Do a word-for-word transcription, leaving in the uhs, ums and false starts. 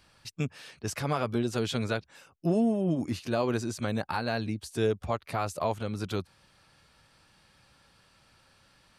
des Kamerabildes habe ich schon gesagt, uh, ich glaube, das ist meine allerliebste Podcast-Aufnahmesituation.